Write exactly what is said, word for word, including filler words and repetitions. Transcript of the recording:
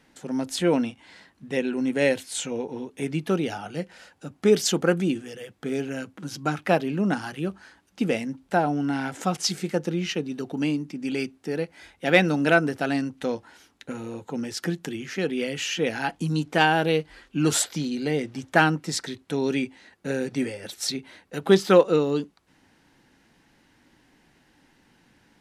formazioni dell'universo editoriale, per sopravvivere, per sbarcare il lunario, diventa una falsificatrice di documenti, di lettere, e avendo un grande talento eh, come scrittrice riesce a imitare lo stile di tanti scrittori eh, diversi. Eh, questo eh,